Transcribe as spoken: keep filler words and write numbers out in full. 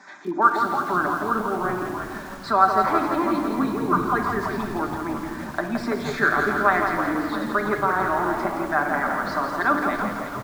He works for an affordable rate. So I said, hey, Andy, will you replace this keyboard for me? Uh, he said, sure, I'll be glad to. Just bring it by and I'll only take you about an hour. So I said, okay.